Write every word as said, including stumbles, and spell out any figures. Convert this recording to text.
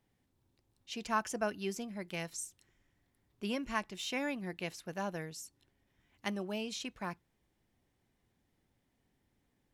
She talks about using her gifts, the impact of sharing her gifts with others, and the ways she practices